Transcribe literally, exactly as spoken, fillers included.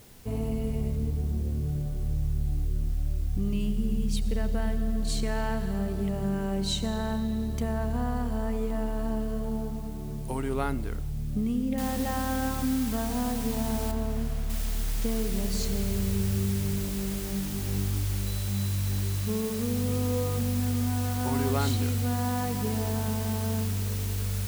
Nishprabhanchaya Shantaya Oriolander Niralambaya Teyase Oriolander